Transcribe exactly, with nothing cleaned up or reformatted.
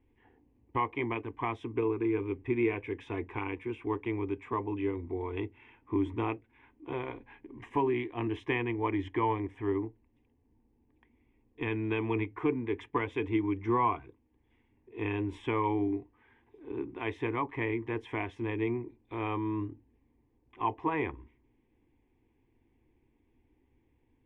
talking about the possibility of a pediatric psychiatrist working with a troubled young boy who's not uh, fully understanding what he's going through. And then when he couldn't express it, he would draw it. And so uh, I said, okay, that's fascinating. Um, I'll play him.